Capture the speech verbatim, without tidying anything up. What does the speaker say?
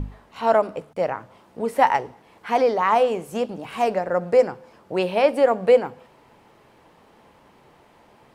حرم الترعه وسأل هل اللي عايز يبني حاجه لربنا ويهادي ربنا